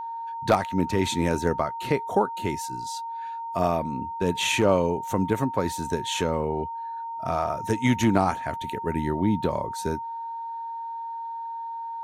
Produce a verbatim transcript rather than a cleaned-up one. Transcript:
documentation he has there about ca- court cases um, that show from different places that show uh, that you do not have to get rid of your weed dogs. That